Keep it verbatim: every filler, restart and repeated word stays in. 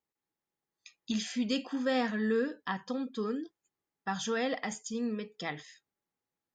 Il fut découvert le à Taunton par Joel Hastings Metcalfe.